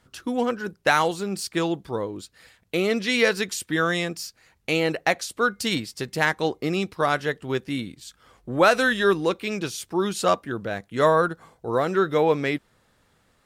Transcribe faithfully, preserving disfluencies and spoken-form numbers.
two hundred thousand skilled pros, Angie has experience and expertise to tackle any project with ease. Whether you're looking to spruce up your backyard or undergo a major